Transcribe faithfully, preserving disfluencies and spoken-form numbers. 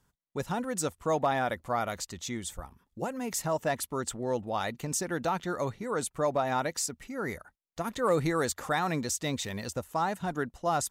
With hundreds of probiotic products to choose from, what makes health experts worldwide consider Doctor Ohhira's probiotics superior? Doctor Ohhira's crowning distinction is the five hundred plus